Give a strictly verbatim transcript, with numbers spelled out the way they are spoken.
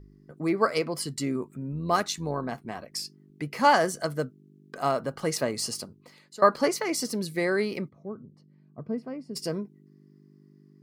we were able to do much more mathematics because of the uh, the place value system. So our place value system is very important. Our place value system